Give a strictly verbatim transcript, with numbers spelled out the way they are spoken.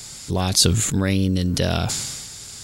lots of rain and uh,